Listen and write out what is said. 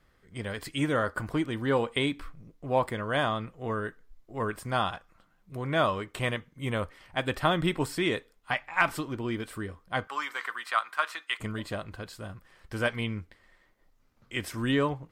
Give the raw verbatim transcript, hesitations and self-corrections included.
you know, it's either a completely real ape walking around or or it's not. Well, no, it can't, you know, at the time people see it, I absolutely believe it's real. I believe they could reach out and touch it. It can reach out and touch them. Does that mean it's real?